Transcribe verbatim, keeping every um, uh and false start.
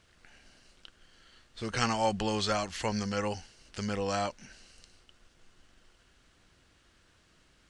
So it kind of all blows out from the middle, the middle out.